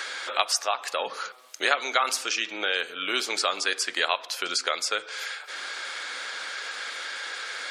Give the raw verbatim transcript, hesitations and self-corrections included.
abstrakt auch. Wir haben ganz verschiedene Lösungsansätze gehabt für das Ganze.